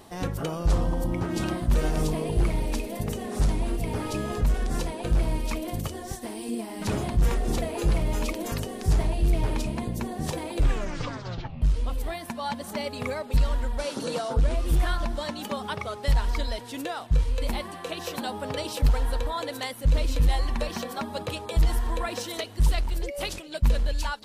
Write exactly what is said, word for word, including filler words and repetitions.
Said he heard me on the radio. It's kind of funny, but I thought that I should let you know. The education of a nation brings upon emancipation, elevation of forgetting inspiration. Take a second and take a look at the life.